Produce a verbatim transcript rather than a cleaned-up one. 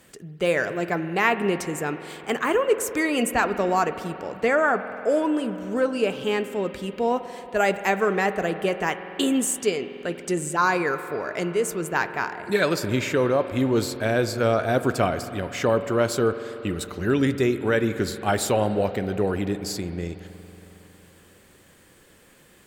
there, like a magnetism. And I don't experience that with a lot of people. There are only really a handful of people that I've ever met that I get that instant like desire for. And this was that guy. Yeah, listen, he showed up. He was as uh, advertised, you know, sharp dresser. He was clearly date ready because I saw him walk in the door. He didn't see me.